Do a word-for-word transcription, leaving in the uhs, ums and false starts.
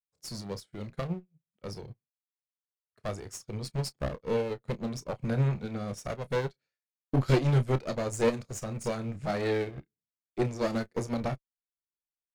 zu sowas führen kann, also quasi Extremismus, äh, könnte man das auch nennen in der Cyberwelt. Ukraine wird aber sehr interessant sein, weil in so einer, also man darf